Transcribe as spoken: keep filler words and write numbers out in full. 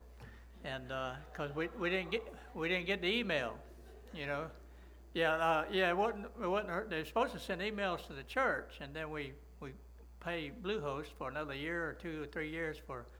and because uh, we we didn't get we didn't get the email, you know. Yeah, uh, yeah, it wasn't it wasn't. They're supposed to send emails to the church, and then we we pay Bluehost for another year or two or three years for